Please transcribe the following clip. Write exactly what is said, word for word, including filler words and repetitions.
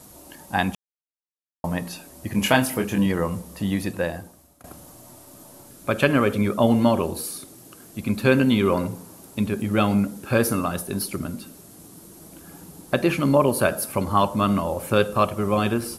and from it, you can transfer it to a neuron to use it there. By generating your own models, you can turn the neuron into your own personalized instrument. Additional model sets from Hartman or third-party providers